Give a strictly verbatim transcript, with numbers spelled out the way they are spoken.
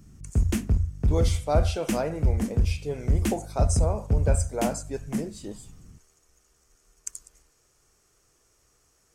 Durch falsche Reinigung entstehen Mikrokratzer und das Glas wird milchig.